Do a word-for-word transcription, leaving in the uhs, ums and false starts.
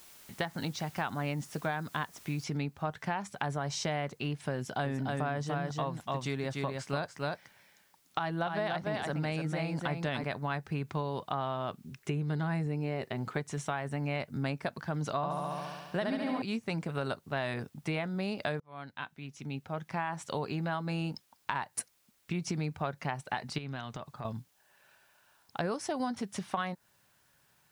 Definitely check out my Instagram at Beauty Me Podcast, as I shared Aoife's own, own version, version of, of the Julia, Julia Fox, Fox look. look. I love I it. Love I think, it. It's, I think amazing. it's amazing. I don't I... get why people are demonizing it and criticizing it. Makeup comes off. Oh. Let, Let me know what you think of the look, though. D M me over on at Beauty Me Podcast or email me at beautymepodcast at gmail dot com. I also wanted to find